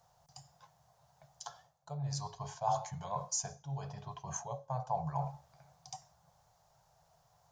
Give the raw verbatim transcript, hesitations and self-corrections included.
Comme les autres phares cubains, cette tour était autrefois peinte en blanc.